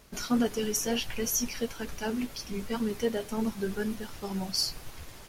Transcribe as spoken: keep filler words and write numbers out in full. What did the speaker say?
Un train d'atterrissage classique rétractable qui lui permettait d'atteindre de bonnes performances.